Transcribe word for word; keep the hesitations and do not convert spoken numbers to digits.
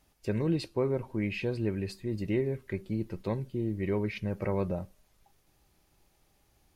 Тянулись поверху и исчезли в листве деревьев какие-то тонкие веревочные провода.